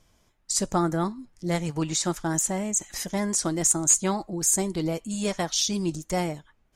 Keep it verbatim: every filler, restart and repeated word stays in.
Cependant, la Révolution française freine son ascension au sein de la hiérarchie militaire.